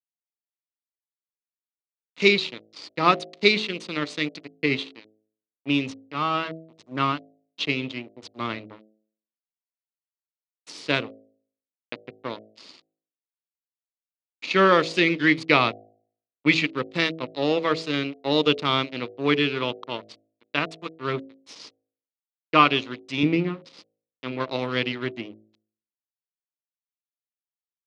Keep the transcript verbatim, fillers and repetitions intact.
Patience, God's patience in our sanctification means God is not changing his mind. It's settled at the cross. Sure, our sin grieves God. We should repent of all of our sin all the time and avoid it at all costs. That's what growth is. God is redeeming us, and we're already redeemed.